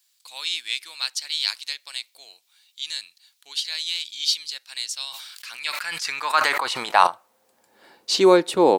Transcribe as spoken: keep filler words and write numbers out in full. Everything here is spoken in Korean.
거의 외교 마찰이 야기될 뻔했고 이는 보시라이의 이심 재판에서 강력한 증거가 될 것입니다. 시월 초